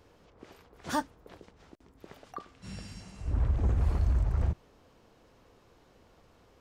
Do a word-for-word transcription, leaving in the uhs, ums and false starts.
はっ。